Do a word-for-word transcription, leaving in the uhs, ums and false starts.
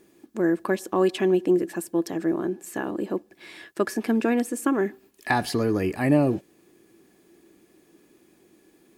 we're, of course, always trying to make things accessible to everyone. So we hope folks can come join us this summer. Absolutely. I know